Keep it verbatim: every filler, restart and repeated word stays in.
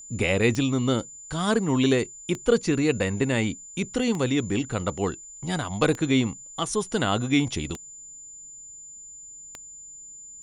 ഗാരേജിൽ നിന്ന് കാറിനുള്ളിലെ ഇത്ര ചെറിയ ഡെന്റിനായി ഇത്രയും വലിയ ബിൽ കണ്ടപ്പോൾ ഞാൻ അമ്പരക്കുകയും അസ്വസ്ഥനാകുകയും ചെയ്തു.